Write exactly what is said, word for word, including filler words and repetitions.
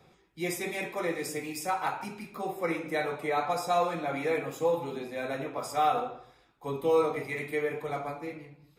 Y este miércoles de ceniza atípico frente a lo que ha pasado en la vida de nosotros desde el año pasado, con todo lo que tiene que ver con la pandemia.